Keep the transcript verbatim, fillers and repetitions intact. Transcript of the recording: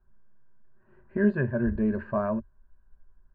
Here's a header data file.